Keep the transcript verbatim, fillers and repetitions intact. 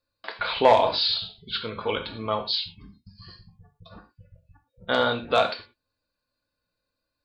class. I'm just going to call it mouse, and that